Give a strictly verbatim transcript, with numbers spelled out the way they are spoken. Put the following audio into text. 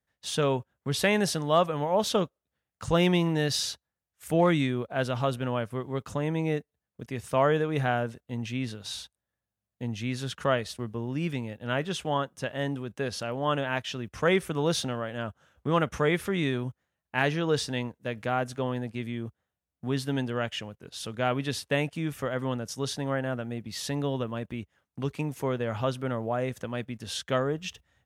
So we're saying this in love, and we're also claiming this for you as a husband and wife. We're, we're claiming it with the authority that we have in Jesus, in Jesus Christ. We're believing it. And I just want to end with this. I want to actually pray for the listener right now. We want to pray for you as you're listening that God's going to give you wisdom and direction with this. So God, we just thank you for everyone that's listening right now that may be single, that might be looking for their husband or wife, that might be discouraged.